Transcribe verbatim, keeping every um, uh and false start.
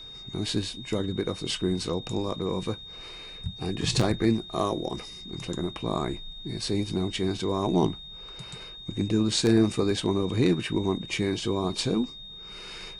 Now this is dragged a bit off the screen, so I'll pull that over and just type in R one and click on apply. You see it's now changed to R one. We can do the same for this one over here, which we want to change to R two.